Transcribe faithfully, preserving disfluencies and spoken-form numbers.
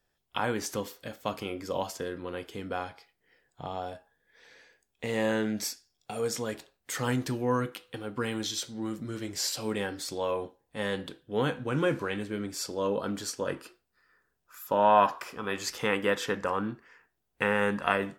I was still f- fucking exhausted when I came back. Uh, and I was like trying to work and my brain was just move- moving so damn slow. And when, when my brain is moving slow, I'm just like, fuck, and I just can't get shit done. And I